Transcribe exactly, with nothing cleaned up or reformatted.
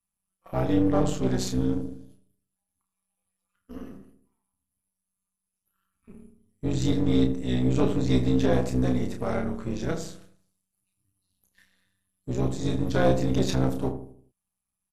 Ali İmran suresinin yüz yirmi yüz otuz yedinci ayetinden itibaren okuyacağız. yüz otuz yedinci ayetini geçen hafta